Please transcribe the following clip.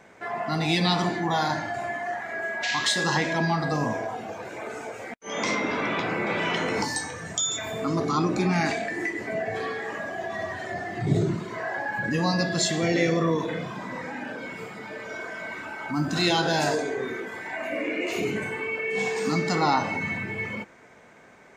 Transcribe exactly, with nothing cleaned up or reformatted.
ನನಗೇನಾದರೂ ಕೂಡ ಪಕ್ಷದ ಹೈಕಮಾಂಡ್ದವರು ನಮ್ಮ ತಾಲೂಕಿನ ದಿವಂಗತ ಶಿವಳ್ಳಿಯವರು ಮಂತ್ರಿಯಾದ ನಂತರ